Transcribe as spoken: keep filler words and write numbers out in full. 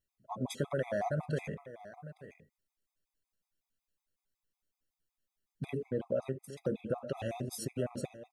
पड़ेगा मेरे पास एक तरीका तो है जिससे कि हमसे